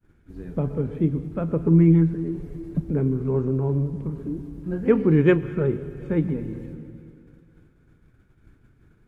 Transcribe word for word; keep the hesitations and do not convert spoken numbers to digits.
Papa, fico, Papa para mim, damos nós o nome, porque eu, por exemplo, sei, sei que é isso.